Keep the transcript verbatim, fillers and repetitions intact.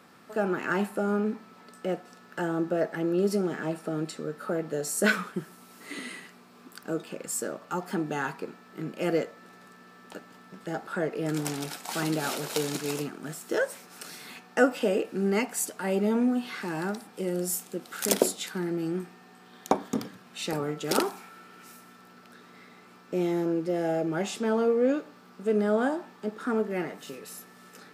On my iPhone, at, um, but I'm using my iPhone to record this, so okay, so I'll come back and, and edit that part in when I find out what the ingredient list is. Okay, next item we have is the Prince Charming shower gel, and uh, marshmallow root, vanilla, and pomegranate juice.